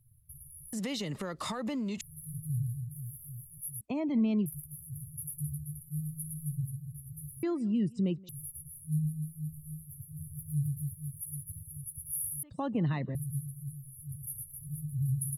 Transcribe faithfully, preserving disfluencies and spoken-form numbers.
vision for a carbon neutral and in manufacturing used to make plug-in hybrid